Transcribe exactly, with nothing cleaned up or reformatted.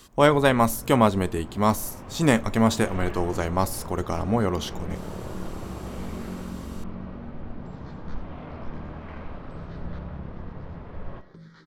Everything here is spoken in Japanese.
おはようございます。今日も始めていきます。新年明けましておめでとうございます。これからもよろしくお願い。